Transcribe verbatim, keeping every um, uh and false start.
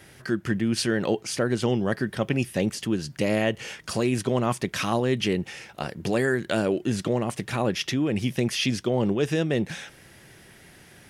record producer and start his own record company thanks to his dad. Clay's going off to college, and uh, Blair uh, is going off to college too, and he thinks she's going with him. And